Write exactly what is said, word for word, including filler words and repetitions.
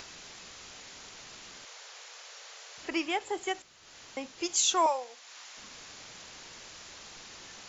привет сосед пить шоу